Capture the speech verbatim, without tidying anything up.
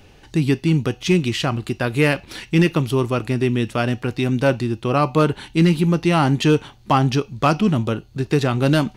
ते यतीम बच्चिएं गी शामल कीता गेआ ऐ। इनें कमजोर वर्गें दे मेदवारें प्रति हमदर्दी दे तौरा पर इनेंगी मतेयान च पंज बाद्धू नंबर दित्ते जाङन।